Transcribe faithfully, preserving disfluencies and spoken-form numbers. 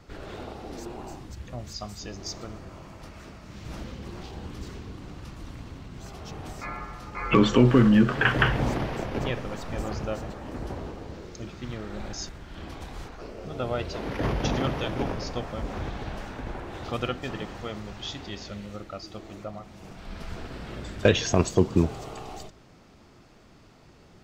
Oh, some season spin. Ростопа нет. Нет, восьмерку сдали. Эльфини выносит. Ну давайте. Четвертая группа, стопаем. Квадропедрик ПМ напишите, если он не в РК стопает дома. Я сейчас сам стопну.